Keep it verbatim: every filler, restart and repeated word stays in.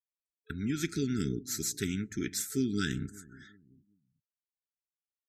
A musical note sustained to its full length